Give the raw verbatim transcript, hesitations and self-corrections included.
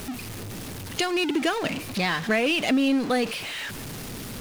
don't need to be going. Yeah. Right? I mean, like,